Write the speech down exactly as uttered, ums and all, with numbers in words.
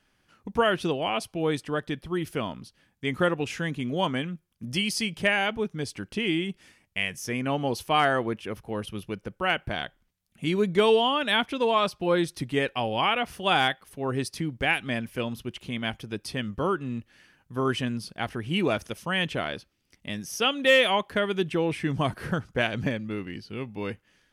Well, prior to The Lost Boys, directed three films: The Incredible Shrinking Woman, D C Cab with Mister T, and Saint Elmo's Fire, which of course was with the Brat Pack. He would go on after The Lost Boys to get a lot of flack for his two Batman films, which came after the Tim Burton versions after he left the franchise. And someday I'll cover the Joel Schumacher Batman movies. Oh boy.